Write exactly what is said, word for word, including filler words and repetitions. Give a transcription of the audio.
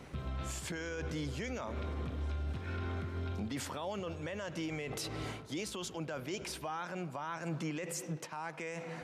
Für die Jünger, die Frauen und Männer, die mit Jesus unterwegs waren, waren die letzten Tage